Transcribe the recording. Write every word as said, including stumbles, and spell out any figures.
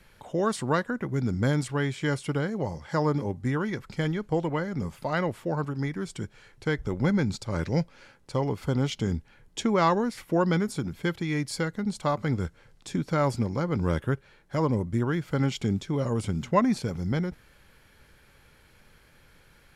Course record to win the men's race yesterday, while Helen Obiri of Kenya pulled away in the final four hundred meters to take the women's title. Tola finished in two hours, four minutes, and fifty-eight seconds, topping the two thousand eleven record. Helen Obiri finished in two hours and twenty-seven minutes.